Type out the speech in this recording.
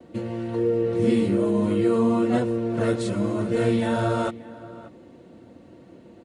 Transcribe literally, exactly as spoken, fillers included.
धियो यो न प्रचोदयात्।